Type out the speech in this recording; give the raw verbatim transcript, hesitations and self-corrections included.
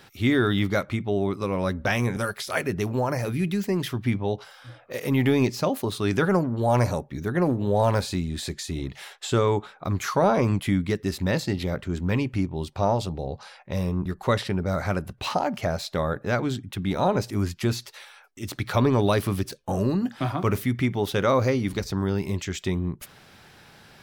Here, you've got people that are like banging. They're excited. They want to help you do things for people, and you're doing it selflessly. They're going to want to help you. They're going to want to see you succeed. So I'm trying to get this message out to as many people as possible. And your question about how did the podcast start, that was, to be honest, it was just, it's becoming a life of its own. Uh-huh. But a few people said, oh, hey, you've got some really interesting